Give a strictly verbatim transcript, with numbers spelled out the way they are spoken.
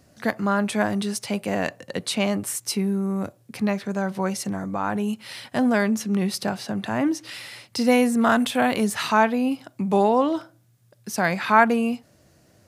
mantra and just take a, a chance to connect with our voice and our body and learn some new stuff sometimes. Today's mantra is Hari Bol. Sorry, Hari